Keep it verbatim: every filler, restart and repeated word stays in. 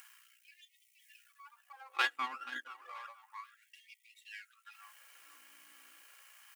I found a lot of